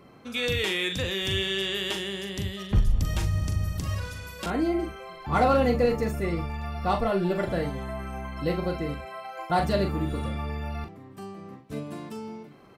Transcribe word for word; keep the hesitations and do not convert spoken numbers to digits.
కానివ్వండి, ఆడవాళ్ళని ఎంకరేజ్ చేస్తే కాపురాలు నిలబడతాయి, లేకపోతే రాజ్యాలే కూలిపోతాయి.